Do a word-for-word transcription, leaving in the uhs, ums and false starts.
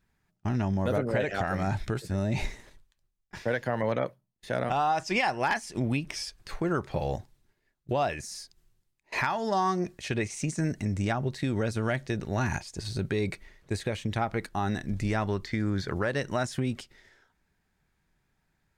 I don't know more Nothing about Credit really Karma personally. Credit Karma, what up? Shout out. Uh, so yeah, last week's Twitter poll was, how long should a season in Diablo two Resurrected last? This was a big discussion topic on Diablo two's Reddit last week.